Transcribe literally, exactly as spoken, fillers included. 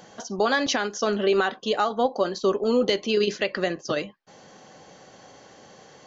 Bonan ŝancon rimarki alvokon sur unu de tiuj frekvencoj.